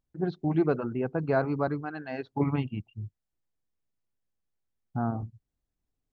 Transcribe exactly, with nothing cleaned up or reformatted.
फिर स्कूल ही बदल दिया था, ग्यारहवीं बारहवीं मैंने नए स्कूल में ही की थी। हाँ।